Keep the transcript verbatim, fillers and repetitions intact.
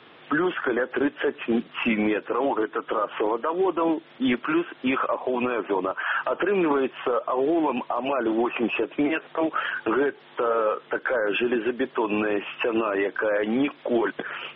плюс каля трыццаці метраў гэта траса вадаводаў і плюс іх ахоўная зона. Атрымліваецца агулам амаль восемьдесят метраў. Гэта такая железабетонная сцяна, якая ніколі